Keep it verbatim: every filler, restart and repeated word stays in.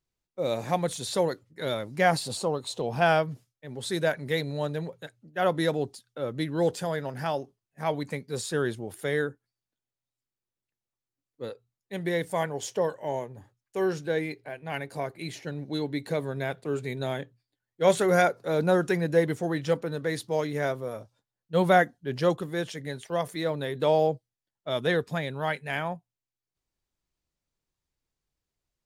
uh, how much the Solak uh, gas the Solak still have, and we'll see that in game one. Then that'll be able to uh, be real telling on how how we think this series will fare. But N B A Finals start on Thursday at nine o'clock Eastern. We will be covering that Thursday night. You also have uh, another thing today before we jump into baseball. You have uh, Novak Djokovic against Rafael Nadal. Uh, they are playing right now.